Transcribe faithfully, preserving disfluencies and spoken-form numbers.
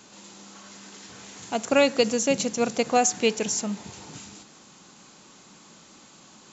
открой гдз четвертый класс петерсон